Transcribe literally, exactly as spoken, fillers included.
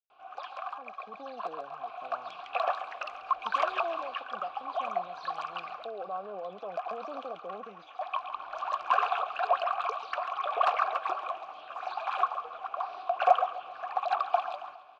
참 고동들이라는 거 있잖아. 그 정도는 조금 나쁜 편이냐 그러면은 어 나는 완전 그 정도가 너무 되게 좋아.